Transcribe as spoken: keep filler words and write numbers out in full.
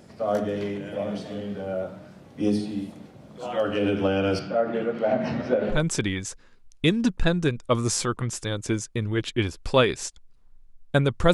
Stargate, launching the B S G. Stargate Atlantis. Stargate Atlantis. Propensities, independent of the circumstances in which it is placed. And the